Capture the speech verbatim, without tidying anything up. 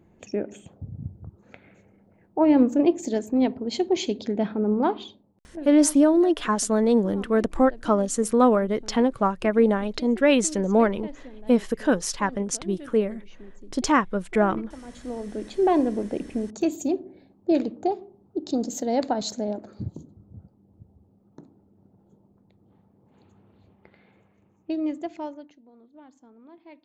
Sürüyoruz. Oyamızın ilk sırasının yapılışı bu şekilde hanımlar. It is the only castle in England where the portcullis is lowered at ten o'clock every night and raised in the morning, if the coast happens to be clear, to tap of drum. Olduğu için ben de burada ipimi keseyim. Birlikte ikinci sıraya başlayalım. Elinizde fazla çubuğunuz varsa hanımlar her